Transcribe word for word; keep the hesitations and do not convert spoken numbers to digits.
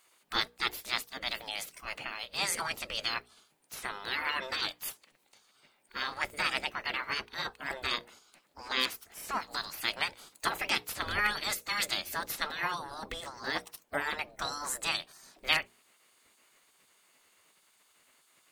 But that's just a bit of news. Corey Perry is going to be there tomorrow night. Uh, with that, I think we're going to wrap up on that last short little segment. Don't forget, tomorrow is Thursday, so tomorrow will be Locked on Gulls Day. There